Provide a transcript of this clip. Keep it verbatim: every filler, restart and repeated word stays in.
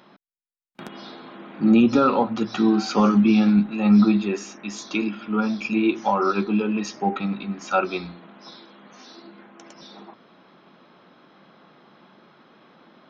Neither of the two Sorbian languages is still fluently or regularly spoken in Serbin.